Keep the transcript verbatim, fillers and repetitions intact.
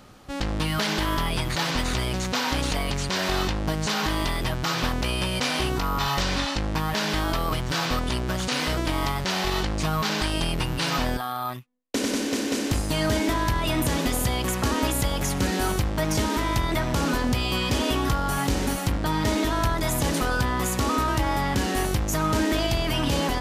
You and I inside the six by six, girl. Put your hand up on my beating heart. I don't know if love will keep us together, so I'm leaving you alone. You and I inside the six by six room. Put your hand up on my beating heart. But I know this touch will last forever, so I'm leaving here.